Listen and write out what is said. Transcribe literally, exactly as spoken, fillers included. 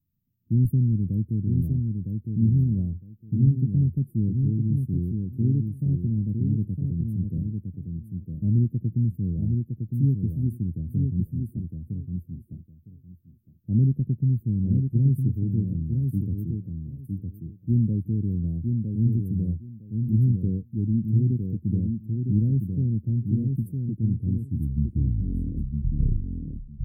ユン・ソンニョル大統領は、日本は普遍的な価値を共有する協力パートナーだと述べたことについて、アメリカ国務省は強く支持すると明らかにしました。アメリカ国務省のプライス報道官がいちにち、ユン大統領が演説で、日本とより協力的で未来志向の関係を築くことに対する意向